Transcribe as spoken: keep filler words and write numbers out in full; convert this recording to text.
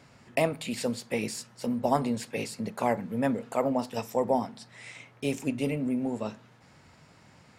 empty some space, some bonding space in the carbon. Remember, carbon wants to have four bonds. If we didn't remove a